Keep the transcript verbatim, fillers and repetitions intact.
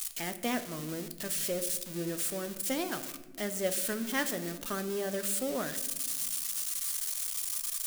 At that moment, a fifth uniform fell, as if from heaven, upon the other four.